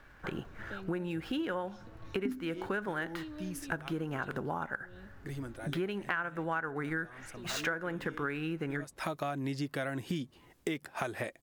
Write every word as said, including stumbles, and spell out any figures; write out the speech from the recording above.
When you heal, it is the equivalent of getting out of the water. Getting out of the water where you're struggling to breathe and you're व्यवस्था का निजीकरण ही एक हल है.